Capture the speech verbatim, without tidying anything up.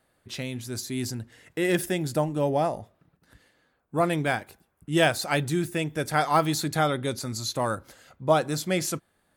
change this season if things don't go well. Running back. Yes, I do think that Ty- obviously Tyler Goodson's a starter, but this may surprise